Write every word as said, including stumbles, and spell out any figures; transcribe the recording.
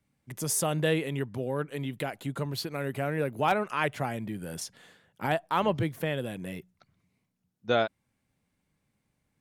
it's a Sunday and you're bored and you've got cucumbers sitting on your counter. You're like, why don't I try and do this? I, I'm a big fan of that, Nate. The